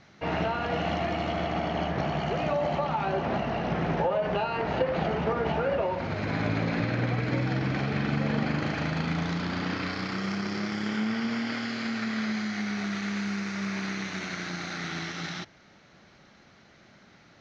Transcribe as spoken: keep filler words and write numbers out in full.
three oh five on nine six return cradle.